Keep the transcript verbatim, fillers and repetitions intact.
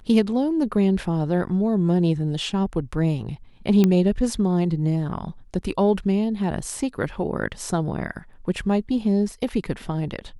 He had loaned the grandfather more money than the shop would bring, and he made up his mind now that the old man had a secret hoard somewhere, which might be his if he could find it.